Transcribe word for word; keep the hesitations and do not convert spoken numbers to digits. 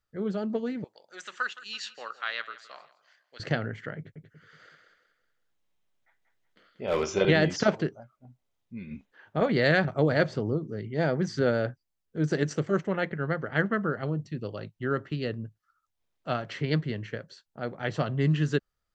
It was unbelievable. It was the first esport I ever saw. Was Counter-Strike. Yeah, was that? Yeah, it's tough to. Hmm. Oh yeah. Oh, absolutely. Yeah, it was. Uh, it was. It's the first one I can remember. I remember I went to the like European uh championships. I, I saw Ninjas